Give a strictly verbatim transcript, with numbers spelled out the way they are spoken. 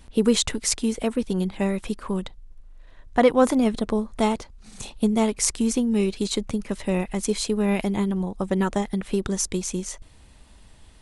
He wished to excuse everything in her if he could, but it was inevitable that, in that excusing mood, he should think of her as if she were an animal of another and feebler species.